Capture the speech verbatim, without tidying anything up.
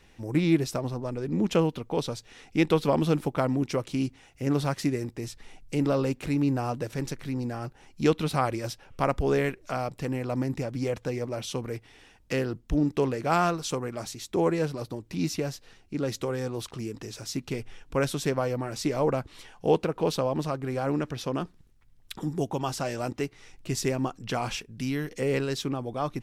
morir, estamos hablando de muchas otras cosas. Y entonces vamos a enfocar mucho aquí en los accidentes, en la ley criminal, defensa criminal y otras áreas para poder uh, tener la mente abierta y hablar sobre el punto legal, sobre las historias, las noticias y la historia de los clientes. Así que por eso se va a llamar así. Ahora, otra cosa, vamos a agregar una persona un poco más adelante que se llama Josh Deere. Él es un abogado que